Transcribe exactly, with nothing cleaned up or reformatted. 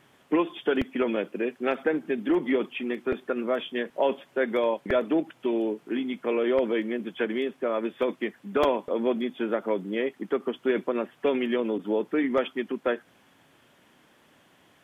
plus cztery kilometry. Następny drugi odcinek to jest ten właśnie od tego wiaduktu linii kolejowej między Czerwińskiem a Wysokie do obwodnicy zachodniej i to kosztuje ponad sto milionów złotych i właśnie tutaj